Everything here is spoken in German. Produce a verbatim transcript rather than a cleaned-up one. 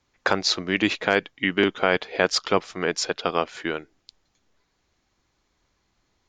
Kann zu Müdigkeit, Übelkeit, Herzklopfen et cetera führen.